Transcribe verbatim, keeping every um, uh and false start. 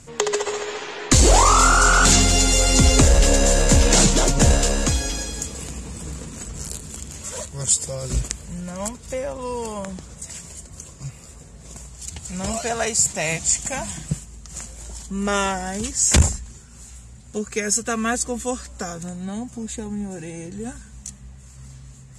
Gostosa. Não pelo... Não pela estética, mas porque essa tá mais confortável. Não puxa a minha orelha.